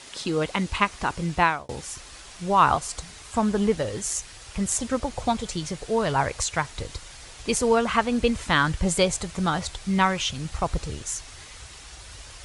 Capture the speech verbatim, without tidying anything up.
cured and packed up in barrels, whilst from the livers considerable quantities of oil are extracted, this oil having been found possessed of the most nourishing properties.